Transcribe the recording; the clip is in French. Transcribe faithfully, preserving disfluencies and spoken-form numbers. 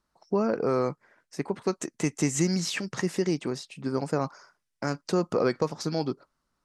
quoi, euh, c'est quoi pour toi tes, tes- tes émissions préférées, tu vois, si tu devais en faire un, un top avec pas forcément de